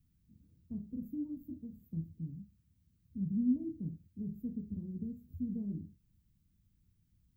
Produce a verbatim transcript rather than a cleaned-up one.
Tak prosím vás se postavte a vnímejte, jak se ty proudy střídají.